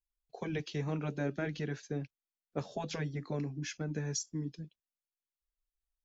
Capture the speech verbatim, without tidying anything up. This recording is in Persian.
کل کیهان را در بر گرفته و خود را یگان و هوشمند هستی می‌دانی.